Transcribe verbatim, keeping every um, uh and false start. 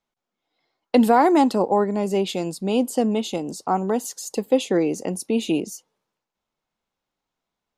Environmental organizations made submissions on risks to fisheries and species.